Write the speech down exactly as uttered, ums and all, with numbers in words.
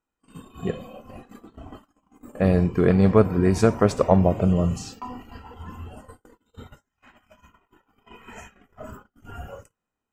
Yeah. And to enable the laser, press the on button once.